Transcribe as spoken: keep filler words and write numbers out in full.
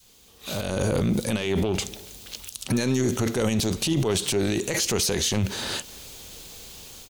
um, enabled. And then you could go into the keyboards to the extra section